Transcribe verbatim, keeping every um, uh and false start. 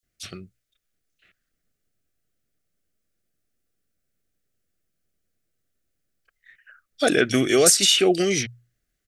Sim. Olha, do- eu assisti alguns.